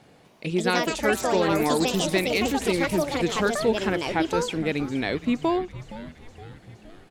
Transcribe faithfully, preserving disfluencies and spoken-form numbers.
He's, he's not at the church school anymore, which has been interesting because the church school kind of kept us from getting to know people.